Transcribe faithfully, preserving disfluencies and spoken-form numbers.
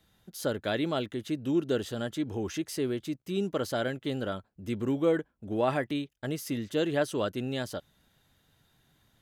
सरकारी मालकेची दूरदर्शनाची भौशीक सेवेचीं तीन प्रसारण केंद्रां दिब्रुगड, गुवाहाटी आनी सिलचर ह्या सुवातींनी आसात.